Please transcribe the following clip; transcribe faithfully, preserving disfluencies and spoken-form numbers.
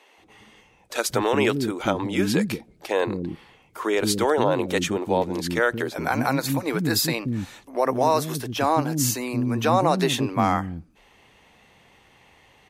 testimonial to how music can create a storyline and get you involved in these characters. And, and, and it's funny with this scene, what it was was that John had seen, when John auditioned Mar,